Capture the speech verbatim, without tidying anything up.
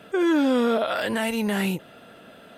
Nighty night.